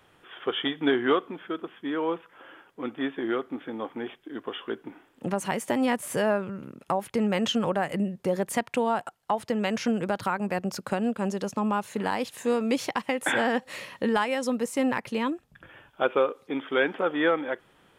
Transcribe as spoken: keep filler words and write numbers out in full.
Verschiedene Hürden für das Virus und diese Hürden sind noch nicht überschritten. Was heißt denn jetzt, äh, auf den Menschen oder in der Rezeptor auf den Menschen übertragen werden zu können? Können Sie das nochmal vielleicht für mich als äh, Laie so ein bisschen erklären? Also Influenzaviren